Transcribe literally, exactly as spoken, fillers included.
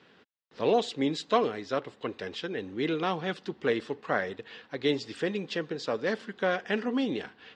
The loss means Tonga is out of contention and will now have to play for pride against defending champion South Africa and Romania,